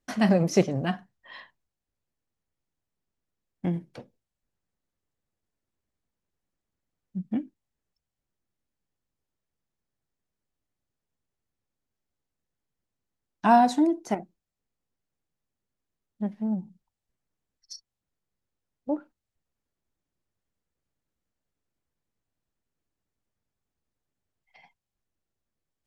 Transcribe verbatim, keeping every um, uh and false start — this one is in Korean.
하나 음식 있나? 응. 응? 아, 슈니첼. 응. 어?